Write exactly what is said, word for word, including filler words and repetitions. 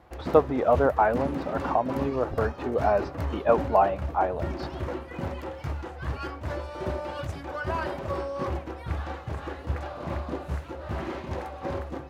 Most of the other islands are commonly referred to as the outlying islands.